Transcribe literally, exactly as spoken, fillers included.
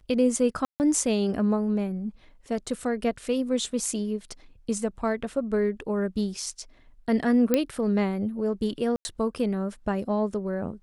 It is a common saying among men that to forget favors received is the part of a bird or a beast. An ungrateful man will be ill spoken of by all the world.